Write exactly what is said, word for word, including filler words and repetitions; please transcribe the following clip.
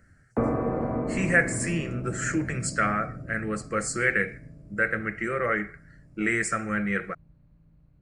He had seen the shooting star and was persuaded that a meteoroid lay somewhere nearby.